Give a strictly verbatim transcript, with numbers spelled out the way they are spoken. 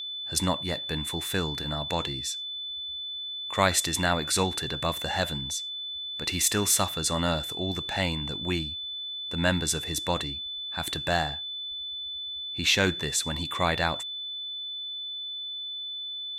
has not yet been fulfilled in our bodies. Christ is now exalted above the heavens, but he still suffers on earth all the pain that we, the members of his body, have to bear. He showed this when he cried out,